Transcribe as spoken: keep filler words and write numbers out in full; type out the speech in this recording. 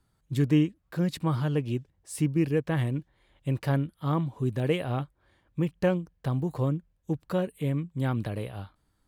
ᱡᱩᱫᱤ ᱠᱟᱹᱪ ᱢᱟᱦᱟ ᱞᱟᱹᱜᱤᱫ ᱥᱤᱵᱤᱨ ᱨᱮ ᱛᱟᱦᱮᱱ, ᱮᱱᱠᱷᱟᱱ ᱟᱢ ᱦᱩᱭᱫᱟᱲᱮᱭᱟᱜᱼᱟ ᱢᱤᱫᱴᱟᱝ ᱛᱟᱸᱵᱩ ᱠᱷᱚᱱ ᱩᱯᱠᱟᱹᱨ ᱮᱢ ᱧᱟᱢ ᱫᱟᱲᱮᱭᱟᱜᱼᱟ ᱾